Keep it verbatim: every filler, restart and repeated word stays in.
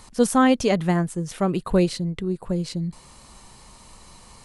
Society advances from equation to equation.